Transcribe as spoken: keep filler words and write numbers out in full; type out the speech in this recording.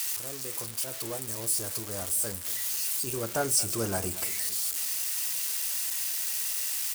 Lurralde kontratuan negoziatu behar zen, hiru atal zituelarik.